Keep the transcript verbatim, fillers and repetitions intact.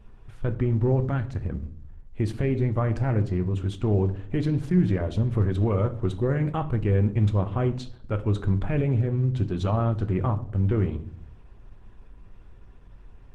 had been brought back to him. His fading vitality was restored, his enthusiasm for his work was growing up again into a height that was compelling him to desire to be up and doing.